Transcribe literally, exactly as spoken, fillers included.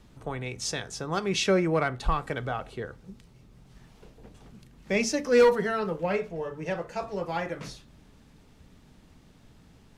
point eight cents. And let me show you what I'm talking about here. Basically, over here on the whiteboard, we have a couple of items